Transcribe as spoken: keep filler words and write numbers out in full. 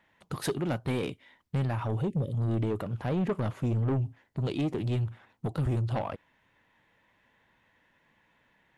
thực sự rất là tệ, nên là hầu hết mọi người đều cảm thấy rất là phiền luôn. Tôi nghĩ tự nhiên một cái huyền thoại